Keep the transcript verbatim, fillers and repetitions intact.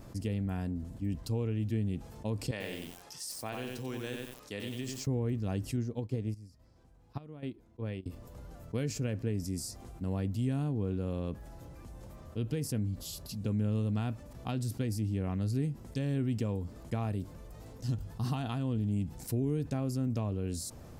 This game, man, you're totally doing it. Okay, this spider toilet getting destroyed like usual. Okay, this is... How do I... Wait, where should I place this? No idea. We'll, uh... We'll place them in the middle of the map. I'll just place it here, honestly. There we go. Got it. I, I only need four thousand dollars.